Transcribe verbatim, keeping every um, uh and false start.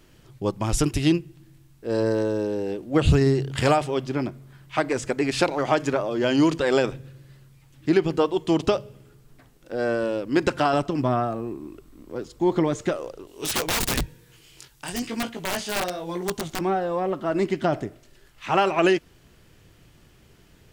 waad mahadsantihiin wixii khilaaf oo jirana xagga iska dhig sharci waxa jira oo yaanyuurta ay leedahay hilib hadaad u tuurto mid qaadato ma isku kale waa iska adinka marka baasha waa lagu tartamaayo waa la qaaninki qaatay xalaal calayk